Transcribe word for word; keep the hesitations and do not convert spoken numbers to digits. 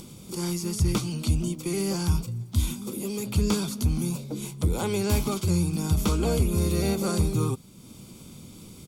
Guys, I say, mm, can you pay out? Oh, you make you love to me. You got me like cocaine, I follow you wherever you go.